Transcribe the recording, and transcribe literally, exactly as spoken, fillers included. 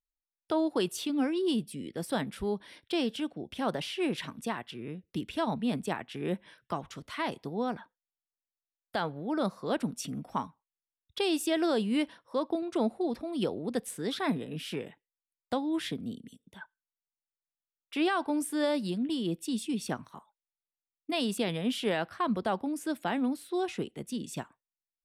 都会轻而易举地算出这只股票的市场价值比票面价值高出太多了。但无论何种情况，这些乐于和公众互通有无的慈善人士都是匿名的。只要公司盈利继续向好，内线人士看不到公司繁荣缩水的迹象，